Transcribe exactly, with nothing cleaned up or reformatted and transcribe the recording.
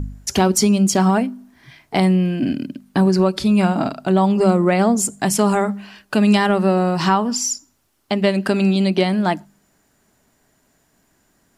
scouting in Tiaroy, and I was walking uh, along the rails. I saw her coming out of a house and then coming in again, like